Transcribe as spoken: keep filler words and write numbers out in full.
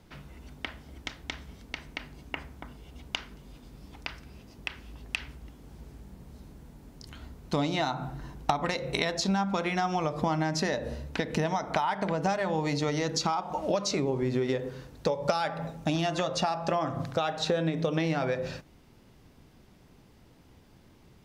તો અહીંયા આપણે એચ ના પરિણામો લખવાના છે કે જેમાં કાટ વધારે હોવી જોઈએ, છાપ ઓછી હોવી જોઈએ. તો કાટ અહીંયા જો છાપ ત્રણ, કાટ છે નહીં તો નહીં આવે.